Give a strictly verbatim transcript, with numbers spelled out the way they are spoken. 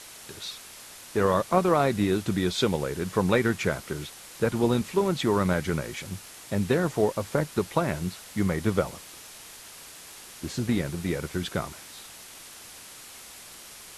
There are other ideas to be assimilated from later chapters that will influence your imagination and therefore affect the plans you may develop. This is the end of the editor's comments.